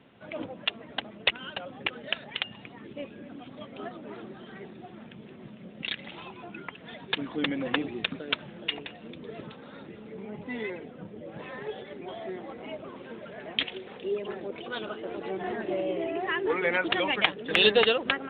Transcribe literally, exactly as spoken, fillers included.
Inclui me na Bíblia. चलो